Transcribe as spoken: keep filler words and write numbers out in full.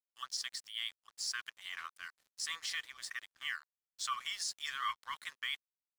one sixty-eight, one seventy-eight out there. Same shit, he was hitting here. So he's either a broken bait